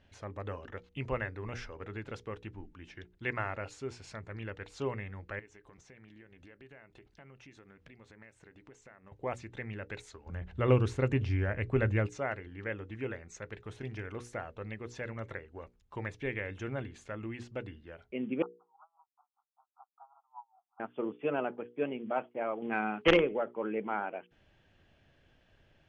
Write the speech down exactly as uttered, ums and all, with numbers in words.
Salvador, imponendo uno sciopero dei trasporti pubblici. Le Maras, sessantamila persone in un paese con sei milioni di abitanti, hanno ucciso nel primo semestre di quest'anno quasi tremila persone. La loro strategia è quella di alzare il livello di violenza per costringere lo Stato a negoziare una tregua, come spiega il giornalista Luis Badilla. Una soluzione alla questione in base a una tregua con le Maras.